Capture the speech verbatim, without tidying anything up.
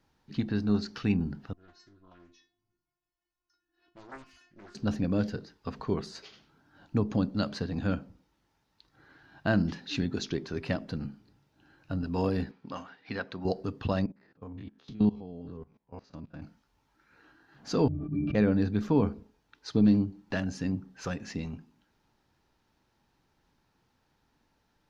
keep his nose clean for the rest of the voyage. My wife knows nothing about it, of course. No point in upsetting her. And she would go straight to the captain. And the boy, well, he'd have to walk the plank, or be keelhauled, or, or something. So, we carry on as before. Swimming, dancing, sightseeing.